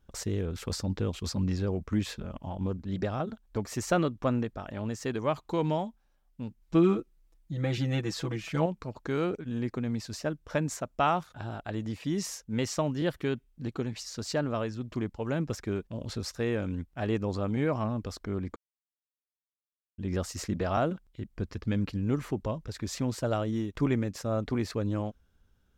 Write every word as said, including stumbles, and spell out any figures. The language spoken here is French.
c'est soixante heures, soixante-dix heures ou plus en mode libéral. Donc c'est ça notre point de départ. Et on essaie de voir comment on peut imaginer des solutions pour que l'économie sociale prenne sa part à, à l'édifice, mais sans dire que l'économie sociale va résoudre tous les problèmes, parce qu'on se serait euh, allé dans un mur, hein, parce que l'exercice libéral, et peut-être même qu'il ne le faut pas, parce que si on salariait tous les médecins, tous les soignants,